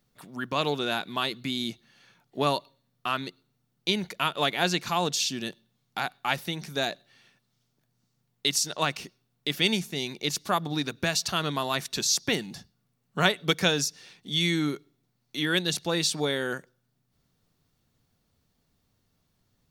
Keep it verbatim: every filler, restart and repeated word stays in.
rebuttal to that might be, well, I'm in, I, like as a college student, I, I think that it's like, if anything, it's probably the best time in my life to spend, right? Because you, you're in this place where